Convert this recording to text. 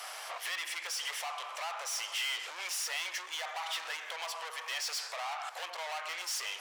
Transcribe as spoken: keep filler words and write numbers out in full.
verifica se de fato trata-se de um incêndio e a partir daí toma as providências para controlar aquele incêndio.